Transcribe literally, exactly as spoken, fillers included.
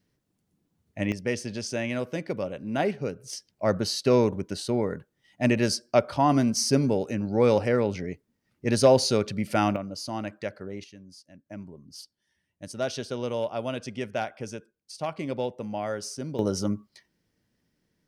And he's basically just saying, you know, think about it. Knighthoods are bestowed with the sword, and it is a common symbol in royal heraldry. It is also to be found on Masonic decorations and emblems. And so that's just a little, I wanted to give that because it's talking about the Mars symbolism.